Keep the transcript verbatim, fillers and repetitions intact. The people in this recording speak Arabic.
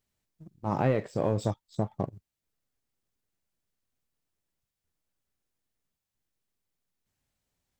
مع اياكس، اه صح صح.